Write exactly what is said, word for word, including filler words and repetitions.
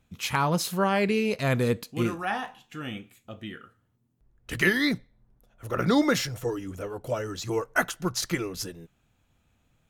chalice variety, and it... Would it, a rat drink a beer? Tiki, I've got a new mission for you that requires your expert skills in